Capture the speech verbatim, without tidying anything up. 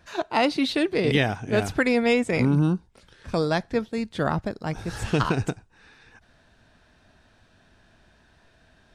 As you should be. Yeah. That's yeah. pretty amazing. Mm-hmm. Collectively drop it like it's hot.